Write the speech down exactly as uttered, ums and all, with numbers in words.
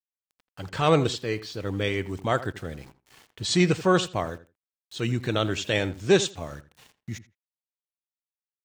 on common mistakes that are made with marker training. To see the first part, so you can understand this part, you